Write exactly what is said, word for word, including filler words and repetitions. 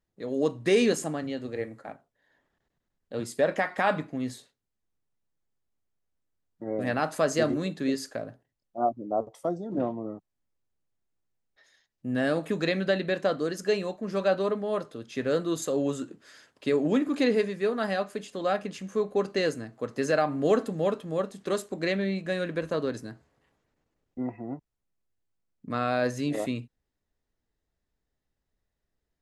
Eu odeio essa mania do Grêmio, cara. Eu espero que acabe com isso. O É, Renato fazia ele, muito isso, cara. ah, Renato fazia mesmo, né? Não que o Grêmio da Libertadores ganhou com jogador morto, tirando só os. Porque o único que ele reviveu, na real, que foi titular, aquele time foi o Cortez, né? Cortez era morto, morto, morto, e trouxe pro Grêmio e ganhou a Libertadores, né? Uhum, Mas, é. enfim.